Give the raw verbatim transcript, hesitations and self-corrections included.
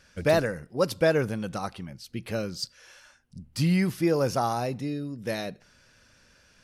better? What's better than the documents? Because do you feel as I do that